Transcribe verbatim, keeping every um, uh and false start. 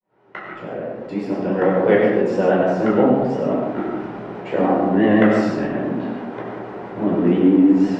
Try to do something real quick that's uh, simple. So draw on this and one of these.